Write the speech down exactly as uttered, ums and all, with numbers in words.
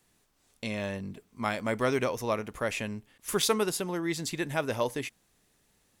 And my, my brother dealt with a lot of depression for some of the similar reasons. He didn't have the health issue.